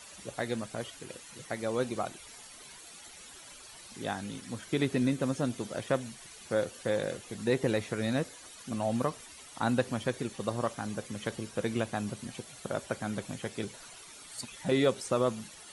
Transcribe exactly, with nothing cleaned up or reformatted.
دي حاجه ما فيهاش خلاف، دي حاجه واجب عليك. يعني مشكله ان انت مثلا تبقى شاب في في في بدايه العشرينات من عمرك، عندك مشاكل في ظهرك، عندك مشاكل في رجلك، عندك مشاكل في رقبتك، عندك مشاكل صحيه بسبب